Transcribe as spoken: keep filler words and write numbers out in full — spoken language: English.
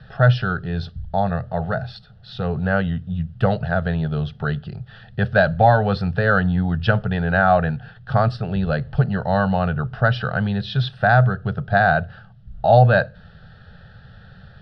pressure is on a, a rest. So now you, you don't have any of those braking. If that bar wasn't there and you were jumping in and out and constantly like putting your arm on it or pressure, I mean, it's just fabric with a pad. All that